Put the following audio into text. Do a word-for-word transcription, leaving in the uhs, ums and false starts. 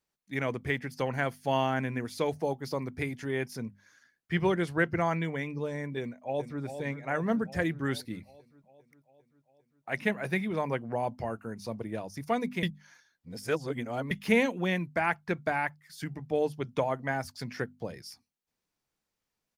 you know, the Patriots don't have fun, and they were so focused on the Patriots, and people are just ripping on New England and all and through the all thing. Through, and I remember Teddy Bruschi. I can't, I think he was on like Rob Parker and somebody else. He finally came, and this is, you know, I mean, you can't win back-to-back Super Bowls with dog masks and trick plays.